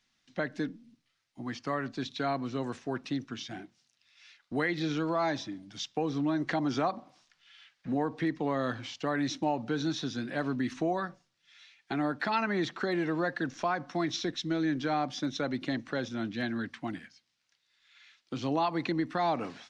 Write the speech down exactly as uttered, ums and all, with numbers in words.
Expected when we started this job was over fourteen percent. Wages are rising. Disposable income is up. More people are starting small businesses than ever before. And our economy has created a record five point six million jobs since I became president on January twentieth. There's a lot we can be proud of.